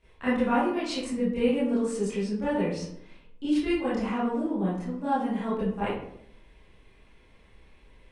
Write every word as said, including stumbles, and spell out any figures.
I'm dividing my chicks into big and little sisters and brothers. Each big one to have a little one to love and help and fight.